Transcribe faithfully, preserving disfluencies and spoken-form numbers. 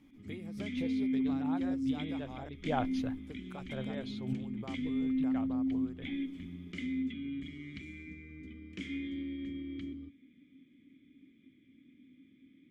Successo pedonale avviene da fare piazza attraverso un multiplicato ponte.